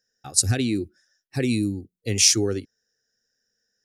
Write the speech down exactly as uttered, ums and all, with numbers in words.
So how do you how do you ensure that